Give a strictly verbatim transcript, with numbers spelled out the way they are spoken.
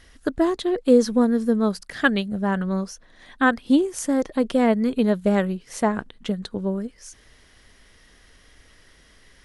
The badger is one of the most cunning of animals, and he said again in a very sad, gentle voice,